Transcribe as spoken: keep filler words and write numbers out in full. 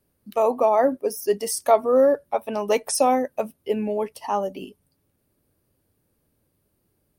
Bogar was the discoverer of an elixir of immortality.